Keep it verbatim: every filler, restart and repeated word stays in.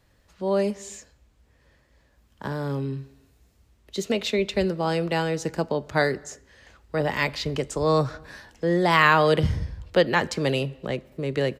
voice. Um, just make sure you turn the volume down. There's a couple of parts where the action gets a little loud, but not too many, like maybe like